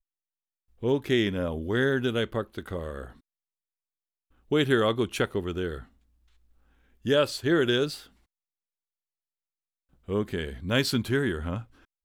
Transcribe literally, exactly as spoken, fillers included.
Okay, now, where did I park the car? Wait here, I'll go check over there. Yes, here it is. Okay, nice interior, huh?